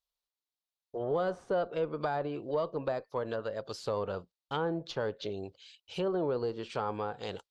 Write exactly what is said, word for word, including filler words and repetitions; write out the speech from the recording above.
What's up, everybody? Welcome back for another episode of Unchurching, Healing Religious Trauma and